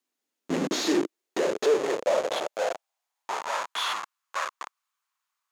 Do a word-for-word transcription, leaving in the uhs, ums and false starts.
是讲这片话的时候，